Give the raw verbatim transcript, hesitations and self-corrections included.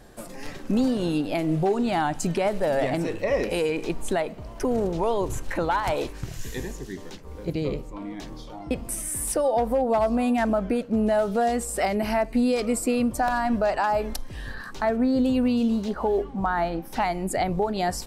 Me and Bonia together, yes, and it is. It's like two worlds collide. It is a rebirth. It is. It's so overwhelming. I'm a bit nervous and happy at the same time, but I I really really hope my fans and Bonia's